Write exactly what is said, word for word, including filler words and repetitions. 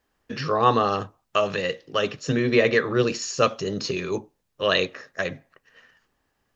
the drama of it. Like it's a movie I get really sucked into. Like I